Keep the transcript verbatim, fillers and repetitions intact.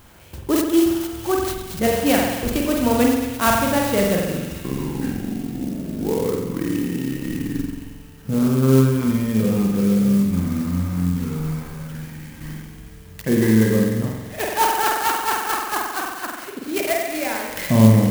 उसकी कुछ झलकियाँ, उसके कुछ मोमेंट आपके साथ शेयर करती हूँ।